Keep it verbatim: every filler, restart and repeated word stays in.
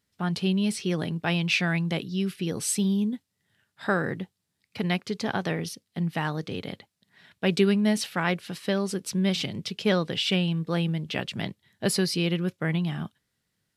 spontaneous healing by ensuring that you feel seen, heard, connected to others, and validated. By doing this, Fried fulfills its mission to kill the shame, blame, and judgment associated with burning out,